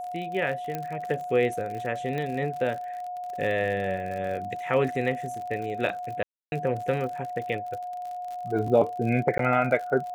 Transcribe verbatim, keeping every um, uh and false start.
تيجي عشان حاجتك كويسة، مش عشان ان انت آه بتحاول تنافس التانيين، لا انت انت مهتم بحاجتك انت. بالظبط، ان انت كمان عندك خطة